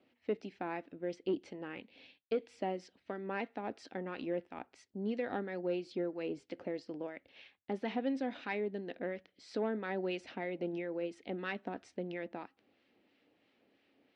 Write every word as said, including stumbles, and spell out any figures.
fifty-five, verse eight to nine. It says, "For my thoughts are not your thoughts, neither are my ways your ways, declares the Lord. As the heavens are higher than the earth, so are my ways higher than your ways, and my thoughts than your thoughts."